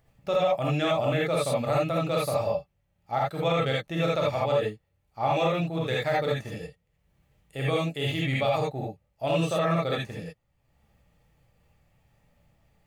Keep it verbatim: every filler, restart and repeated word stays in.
ଅନ୍ୟ ଅନେକ ସମ୍ଭ୍ରାନ୍ତଙ୍କ ସହ ଆକବର ବ୍ୟକ୍ତିଗତ ଭାବରେ ଆମରଙ୍କୁ ଦେଖା କରିଥିଲେ ଏବଂ ଏହି ବିବାହକୁ ଅନୁସରଣ କରିଥିଲେ।